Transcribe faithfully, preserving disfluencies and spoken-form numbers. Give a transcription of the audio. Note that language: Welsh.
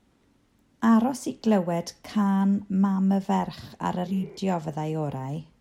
Aros i glywed cân mam y ferch ar y radio fyddai orau.